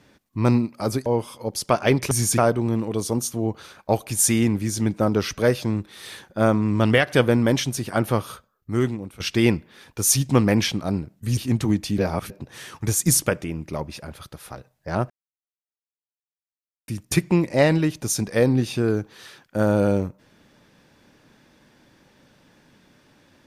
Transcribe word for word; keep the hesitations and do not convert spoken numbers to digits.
man, also auch, ob es bei Einkleidungen oder sonst wo auch gesehen, wie sie miteinander sprechen. Ähm, man merkt ja, wenn Menschen sich einfach mögen und verstehen, das sieht man Menschen an, wie sich intuitiv verhalten. Und das ist bei denen, glaube ich, einfach der Fall. Ja, die ticken ähnlich, das sind ähnliche äh,